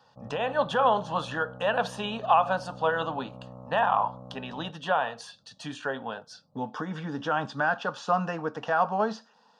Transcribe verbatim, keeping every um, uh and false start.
Daniel Jones was your N F C Offensive Player of the Week. Now, can he lead the Giants to two straight wins? We'll preview the Giants matchup Sunday with the Cowboys